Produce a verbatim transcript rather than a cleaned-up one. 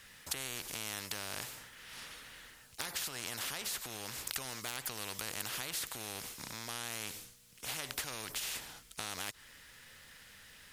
day, and uh, actually in high school, going back a little bit, in high school, my head coach, um,